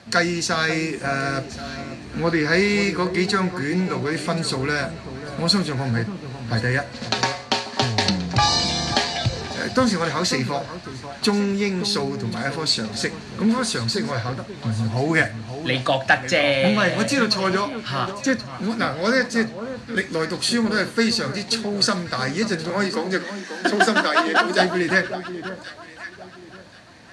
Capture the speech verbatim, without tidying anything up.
計晒誒、呃，我哋喺嗰幾張卷度嗰啲分數咧，我相信我唔係排第一。誒、呃，當時我哋考四科，中英數同埋一科常識，咁嗰科常識我係考得唔好嘅。你覺得啫？唔係，我知道錯咗。嚇！即係我嗱，我咧即係歷來讀書我都係非常之粗心大意，一陣仲可以講隻粗心大意嘅古仔俾你聽。